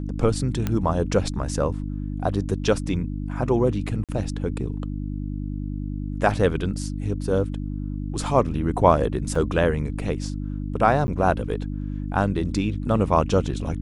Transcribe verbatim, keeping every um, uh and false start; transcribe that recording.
the person to whom I addressed myself added that Justine had already confessed her guilt. That evidence, he observed, was hardly required in so glaring a case, but I am glad of it, and indeed none of our judges liked